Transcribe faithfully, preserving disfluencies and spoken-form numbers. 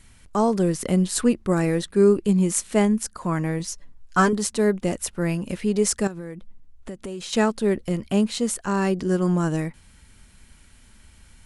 Alders and sweetbriars grew in his fence corners, undisturbed that spring if he discovered that they sheltered an anxious-eyed little mother.